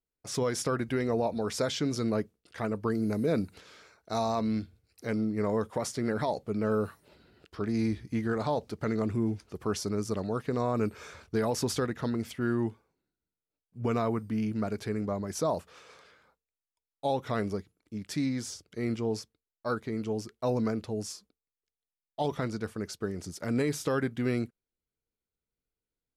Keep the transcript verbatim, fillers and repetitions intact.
So I started doing a lot more sessions and like kind of bringing them in um, and, you know, requesting their help. And they're pretty eager to help depending on who the person is that I'm working on. And they also started coming through when I would be meditating by myself. All kinds, like E Ts, angels, archangels, elementals, all kinds of different experiences. And they started doing